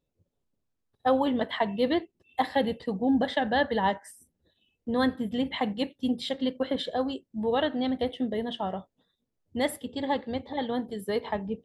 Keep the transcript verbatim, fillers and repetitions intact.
اول ما اتحجبت اخدت هجوم بشع بقى بالعكس، ان هو انت ليه اتحجبتي، انت شكلك وحش قوي، بمجرد ان هي ما كانتش مبينه شعرها. ناس كتير هاجمتها اللي هو انت ازاي اتحجبتي.